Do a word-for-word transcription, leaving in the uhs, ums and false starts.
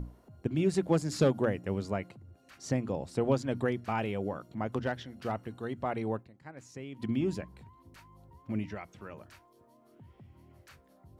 the music wasn't so great. There was like singles. There wasn't a great body of work. Michael Jackson dropped a great body of work and kind of saved music when he dropped Thriller.